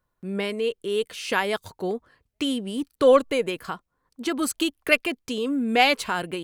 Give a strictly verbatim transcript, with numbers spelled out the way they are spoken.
میں نے ایک شائق کو ٹی وی توڑتے دیکھا جب اس کی کرکٹ ٹیم میچ ہار گئی۔